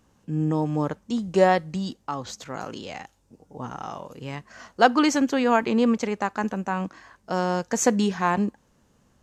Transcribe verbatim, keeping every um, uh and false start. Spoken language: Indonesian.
nomor tiga di Australia. Wow, ya. Lagu Listen to Your Heart ini menceritakan tentang uh, kesedihan